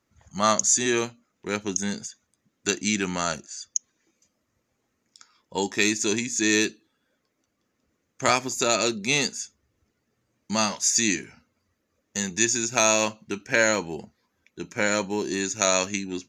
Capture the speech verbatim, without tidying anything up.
Mount Seir represents the Edomites. Okay, so he said, prophesy against Mount Seir. And this is how the parable, the parable is how he was